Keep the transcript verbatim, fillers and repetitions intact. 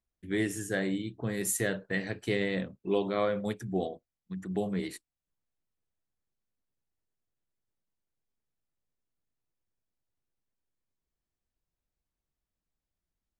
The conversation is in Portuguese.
vezes aí conhecer a terra, que é, o lugar é muito bom, muito bom mesmo.